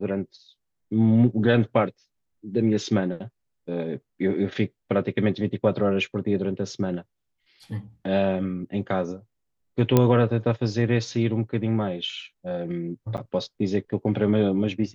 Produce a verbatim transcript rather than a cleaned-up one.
durante mu- grande parte da minha semana. Eh, eu, eu fico praticamente vinte e quatro horas por dia durante a semana, sim. ahm, em casa. O que eu estou agora a tentar fazer é sair um bocadinho mais. Ahm, pá, posso dizer que eu comprei uma- umas